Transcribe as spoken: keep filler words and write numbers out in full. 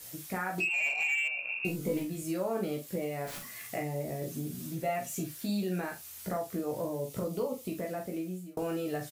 capi in televisione per eh, diversi film proprio oh, prodotti per la televisione. La